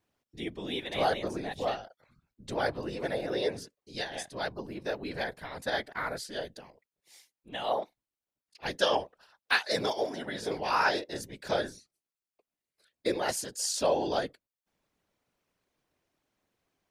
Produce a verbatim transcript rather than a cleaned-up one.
Do you believe in do aliens and that what? shit? Do I believe in aliens? Yes. Yeah. Do I believe that we've had contact? Honestly, I don't. No? I don't. I, and the only reason why is because unless it's so, like,